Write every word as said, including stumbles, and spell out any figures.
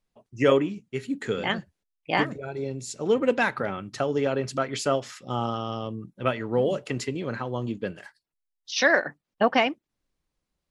Jody, if you could, yeah. Yeah. give the audience a little bit of background. Tell the audience about yourself, um, about your role at Continue and how long you've been there. Sure. Okay.